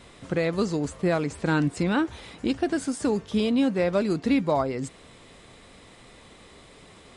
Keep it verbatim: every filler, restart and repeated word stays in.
prevozu ustajali strancima i kada su se u Kini odevali u tri boje.